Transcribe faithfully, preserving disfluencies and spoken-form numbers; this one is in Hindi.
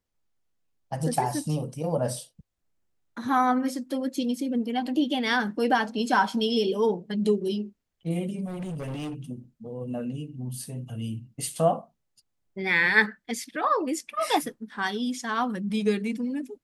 हाँ जो वैसे चाशनी सच। होती है वो रस। हाँ वैसे तो वो चीनी से ही बनती है ना, तो ठीक है ना, कोई बात नहीं, चाशनी ले लो, हद हो गई। टेढ़ी मेढ़ी गरीब जू वो नली दूध से भरी। स्ट्रॉ। ना, स्ट्रॉन्ग स्ट्रॉन्ग कैसे भाई साहब, हद्दी कर दी तुमने तो।